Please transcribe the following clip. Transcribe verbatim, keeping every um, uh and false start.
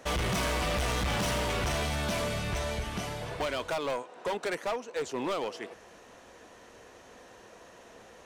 Bueno, Carlos, Concrete House es un nuevo, sí.